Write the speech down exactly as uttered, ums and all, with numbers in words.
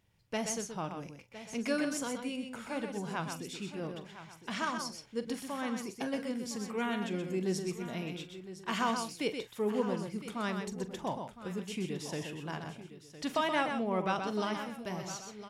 Bess of Hardwick, and go inside the incredible house that she built, a house that defines the elegance and grandeur of the Elizabethan age, a house fit for a woman who climbed to the top of the Tudor social ladder. To find out more about the life of Bess,